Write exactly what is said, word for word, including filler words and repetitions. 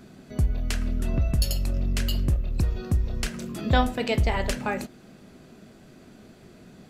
Don't forget to add the parsley.